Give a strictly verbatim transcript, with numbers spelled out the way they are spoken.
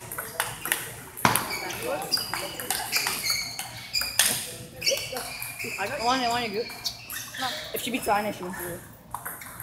I want it, I want it good. If she beats Anya, she wins it.